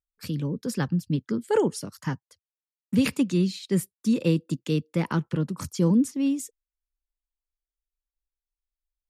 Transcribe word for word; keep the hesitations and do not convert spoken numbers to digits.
Kilo das Lebensmittel verursacht hat. Wichtig ist, dass die Etikette auch die Produktionsweise